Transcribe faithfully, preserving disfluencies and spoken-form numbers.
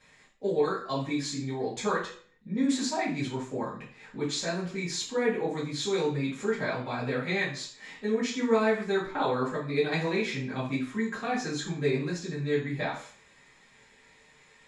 Or, of the seigneurial turret, new societies were formed, which silently spread over the soil made fertile by their hands, and which derived their power from the annihilation of the free classes whom they enlisted in their behalf.